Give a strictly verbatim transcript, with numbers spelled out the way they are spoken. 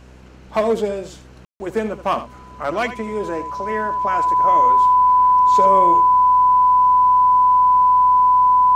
hoses within the pump. I like to use a clear plastic hose so